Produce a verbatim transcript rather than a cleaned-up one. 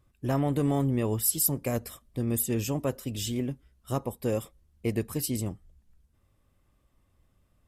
L'amendement numéro six cent quatre de Monsieur Jean-Patrick Gille, rapporteur, est de précision.